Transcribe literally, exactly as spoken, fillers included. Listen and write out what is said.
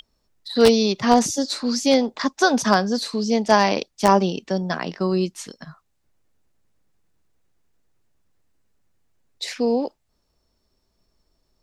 所以它是出现，它正常是出现在家里的哪一个位置呢？厨